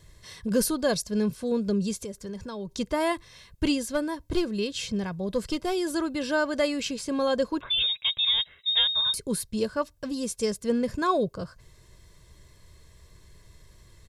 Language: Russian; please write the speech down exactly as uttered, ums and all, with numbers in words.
Государственным фондом естественных наук Китая призвано привлечь на работу в Китае из-за рубежа выдающихся молодых ученых успехов в естественных науках.